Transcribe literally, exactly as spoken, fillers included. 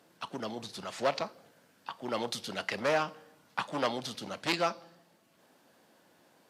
Hakuna mtu tunafuata, hakuna mtu tunakemea, hakuna mtu tunapiga.